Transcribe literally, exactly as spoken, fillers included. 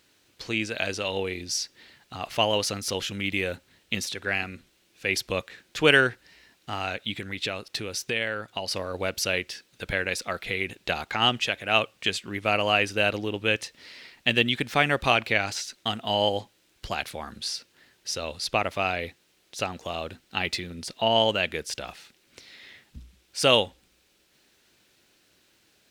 Please, as always, uh, follow us on social media, Instagram, Facebook, Twitter. Uh, you can reach out to us there. Also, our website, the paradise arcade dot com. Check it out. Just revitalize that a little bit. And then you can find our podcast on all platforms. So Spotify, SoundCloud, iTunes, all that good stuff. So